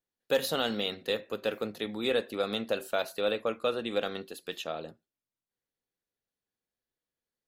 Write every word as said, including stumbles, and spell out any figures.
Personalmente, poter contribuire attivamente al festival è qualcosa di veramente speciale.